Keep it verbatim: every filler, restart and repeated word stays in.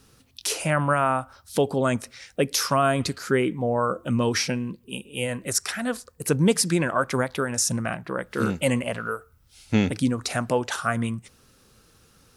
camera, focal length, like trying to create more emotion in, it's kind of, it's a mix of being an art director and a cinematic director mm. and an editor. Mm. Like, you know, tempo, timing.